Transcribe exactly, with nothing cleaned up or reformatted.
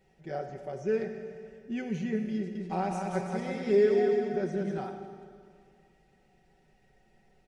que has de fazer, e ungir-me-ás a quem eu designar.